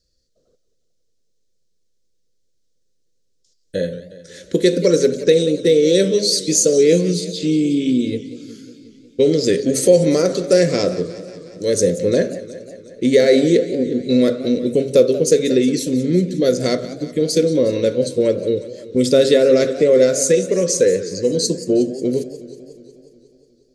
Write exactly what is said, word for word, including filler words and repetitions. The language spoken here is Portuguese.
É. Porque, por exemplo, tem, tem erros que são erros de... Vamos dizer, o formato está errado, um exemplo, né? E aí uma, um, o computador consegue ler isso muito mais rápido do que um ser humano, né? Vamos supor, um, um estagiário lá que tem a olhar cem processos. Vamos supor... Eu vou